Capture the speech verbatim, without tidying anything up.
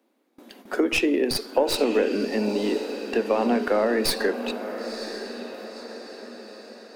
Kuchi is also written in the Devanagari script.